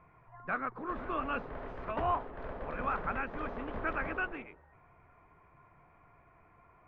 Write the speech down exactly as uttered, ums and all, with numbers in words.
だが殺すのはなし。そう、俺は話をしに来ただけだぜ。